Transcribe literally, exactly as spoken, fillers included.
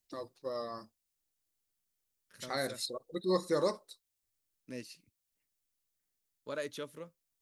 طب آه، مش عارف خمسة. صراحة، بتقول اختيارات. ماشي. ورقة شفرة،